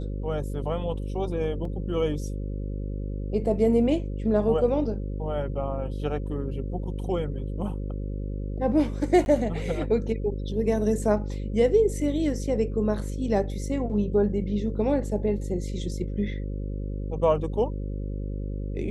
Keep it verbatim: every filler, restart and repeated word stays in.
Ouais, c'est vraiment autre chose et beaucoup plus réussi. Et tu as bien aimé? Tu me la Ouais, recommandes? ouais, ben, je dirais que j'ai beaucoup trop aimé, tu vois? Ah bon? OK, bon, je regarderai ça. Il y avait une série aussi avec Omar Sy là, tu sais, où il vole des bijoux. Comment elle s'appelle celle-ci? Je sais plus. On parle de quoi?